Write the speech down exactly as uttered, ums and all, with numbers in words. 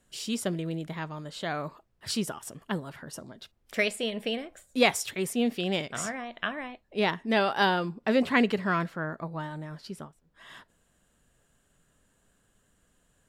She's somebody we need to have on the show. She's awesome. I love her so much. Tracy in Phoenix? Yes, Tracy in Phoenix. All right, all right. Yeah, no, um, I've been trying to get her on for a while now. She's awesome.